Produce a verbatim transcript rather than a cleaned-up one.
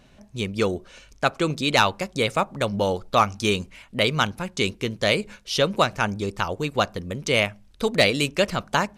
Nhiệm vụ tập trung chỉ đạo các giải pháp đồng bộ, toàn diện, đẩy mạnh phát triển kinh tế, sớm hoàn thành dự thảo quy hoạch tỉnh Bến Tre, thúc đẩy liên kết hợp tác,